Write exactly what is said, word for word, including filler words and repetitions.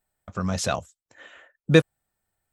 for myself.